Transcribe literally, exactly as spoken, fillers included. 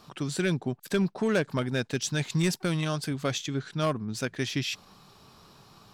produktów z rynku, w tym kulek magnetycznych niespełniających właściwych norm w zakresie